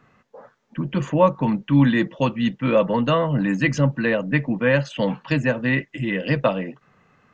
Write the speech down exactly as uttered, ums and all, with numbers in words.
Toutefois, comme tous les produits peu abondants, les exemplaires découverts sont préservés et réparés.